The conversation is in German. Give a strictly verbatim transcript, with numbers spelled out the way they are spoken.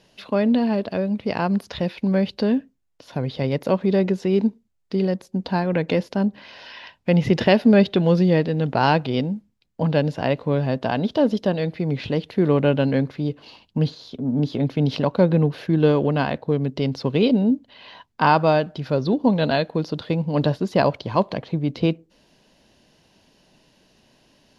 Freunde halt irgendwie abends treffen möchte, das habe ich ja jetzt auch wieder gesehen, die letzten Tage oder gestern. Wenn ich sie treffen möchte, muss ich halt in eine Bar gehen und dann ist Alkohol halt da. Nicht, dass ich dann irgendwie mich schlecht fühle oder dann irgendwie mich, mich irgendwie nicht locker genug fühle, ohne Alkohol mit denen zu reden. Aber die Versuchung, dann Alkohol zu trinken, und das ist ja auch die Hauptaktivität,